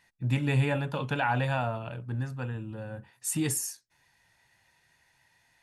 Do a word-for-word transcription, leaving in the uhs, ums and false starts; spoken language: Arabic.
دي اللي هي اللي انت قلت لي عليها بالنسبه للسي اس.